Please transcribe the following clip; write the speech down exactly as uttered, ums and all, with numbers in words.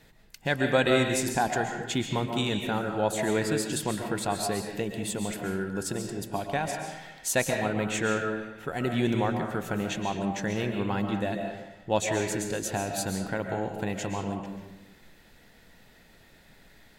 Hey everybody, this is Patrick, Chief Monkey and founder of Wall Street Oasis. Just wanted to first off say thank you so much for listening to this podcast. Second, I want to make sure for any of you in the market for financial modeling training, remind you that Wall Street Oasis does have some incredible financial modeling